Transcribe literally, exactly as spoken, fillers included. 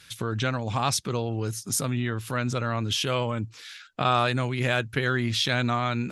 for General Hospital with some of your friends that are on the show. And, uh, you know, we had Perry Shen on